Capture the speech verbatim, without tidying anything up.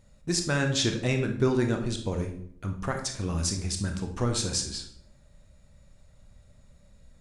This man should aim at building up his body and practicalizing his mental processes.